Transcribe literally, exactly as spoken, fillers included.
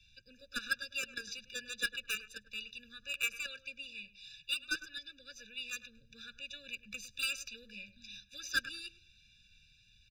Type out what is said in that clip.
उनको कहा था कि आप मस्जिद के अंदर जाके बैठ सकते हैं, लेकिन वहाँ पे ऐसे औरतें भी हैं। एक बात समझना बहुत ज़रूरी है कि वहाँ पे जो डिस्प्लेस्ड लोग हैं वो सभी